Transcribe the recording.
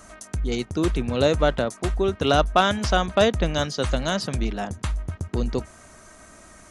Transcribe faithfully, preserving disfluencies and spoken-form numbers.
yaitu dimulai pada pukul delapan sampai dengan setengah sembilan. Untuk